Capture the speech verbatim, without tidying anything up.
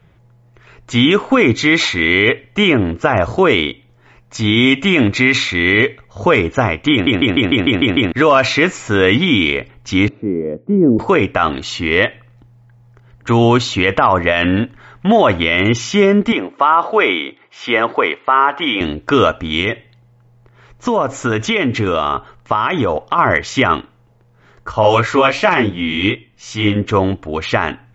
即会之时，定在会；即定之时，会在定。若识此意，即是定会等学。诸学道人，莫言先定发会，先会发定个别。作此见者，法有二相：口说善语，心中不善。